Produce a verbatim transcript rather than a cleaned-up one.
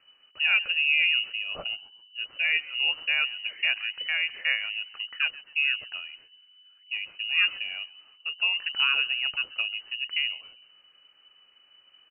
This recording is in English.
Ja, det är ju så. Det sägs så att det är en karaktär som kapiterar sig. Just det, och de kan aldrig hjälpa sig till det.